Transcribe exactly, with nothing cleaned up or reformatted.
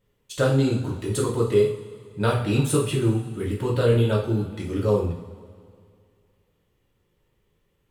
ఇష్టాన్ని గుర్తించకపోతే నా టీం సభ్యులు వెళ్ళిపోతారని నాకు దిగులుగా ఉంది.